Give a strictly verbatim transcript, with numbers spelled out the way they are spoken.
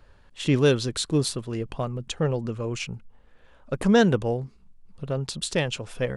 She lives exclusively upon maternal devotion, a commendable but unsubstantial fare.